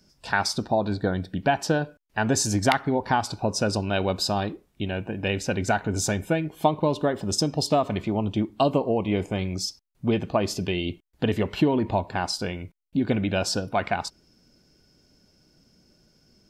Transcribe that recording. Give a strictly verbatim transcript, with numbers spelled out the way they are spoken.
Castopod is going to be better. And this is exactly what Castopod says on their website. You know, they've said exactly the same thing. Funkwell's great for the simple stuff, and if you want to do other audio things, we're the place to be. But if you're purely podcasting, you're going to be best served by Cast.